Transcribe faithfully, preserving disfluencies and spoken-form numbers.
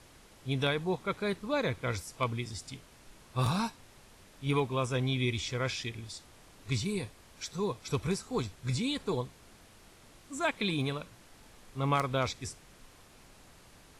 Не дай бог, какая тварь окажется поблизости. Ага. Его глаза неверяще расширились. Где? Что? Что происходит? Где это он? Заклинило. На мордашке